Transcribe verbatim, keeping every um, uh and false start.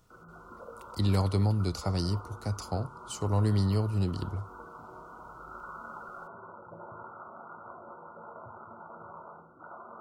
Il leur demande de travailler pour quatre ans sur l'enluminure d'une Bible.